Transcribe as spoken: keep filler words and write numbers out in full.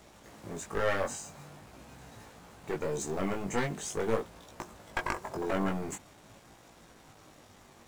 There's grass. Get those lemon drinks. They got lemon